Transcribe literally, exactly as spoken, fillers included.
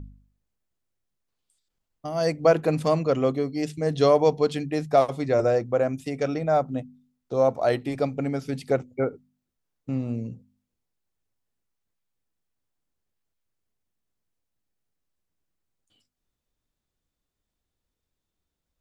हाँ, एक बार कंफर्म कर लो क्योंकि इसमें जॉब अपॉर्चुनिटीज काफी ज्यादा है। एक बार एमसीए कर ली ना आपने, तो आप आईटी कंपनी में स्विच करते हो। हम्म।